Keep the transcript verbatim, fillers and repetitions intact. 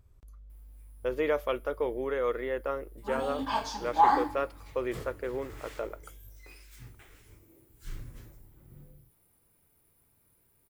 Ez dira faltako gure orrietan jada klasikotzat jo ditzakegun atalak.